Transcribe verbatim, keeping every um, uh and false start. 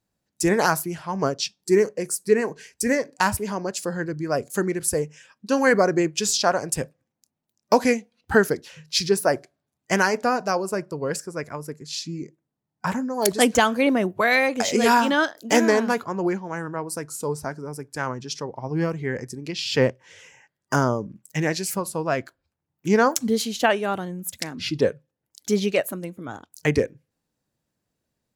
didn't ask me how much, didn't, didn't, didn't ask me how much for her to be like, for me to say, don't worry about it, babe. Just shout out and tip. Okay, perfect. She just like, and I thought that was like the worst. Cause like, I was like, she, I don't know. I just like downgrading my work. And she yeah. like, you know. Yeah. And then like on the way home, I remember I was like so sad. Cause I was like, damn, I just drove all the way out here. I didn't get shit. Um, and I just felt so like, you know. Did she shout you out on Instagram? She did. Did you get something from that? I did.